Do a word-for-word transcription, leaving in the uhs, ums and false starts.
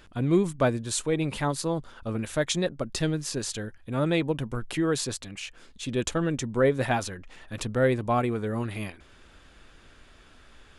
Unmoved by the dissuading counsel of an affectionate but timid sister, and unable to procure assistance, she determined to brave the hazard, and to bury the body with her own hand.